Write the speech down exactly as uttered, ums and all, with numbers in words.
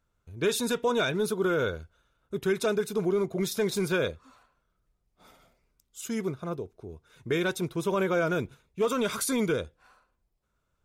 내 신세 뻔히 알면서 그래. 될지 안 될지도 모르는 공시생 신세. 수입은 하나도 없고 매일 아침 도서관에 가야 하는 여전히 학생인데.